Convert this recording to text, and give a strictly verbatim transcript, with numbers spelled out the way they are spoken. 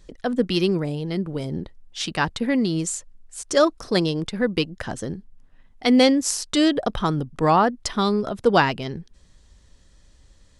of the beating rain and wind, she got to her knees, still clinging to her big cousin, and then stood upon the broad tongue of the wagon.